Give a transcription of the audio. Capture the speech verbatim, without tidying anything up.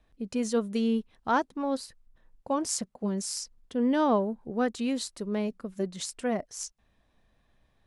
It is of the utmost consequence to know what use to make of the distress.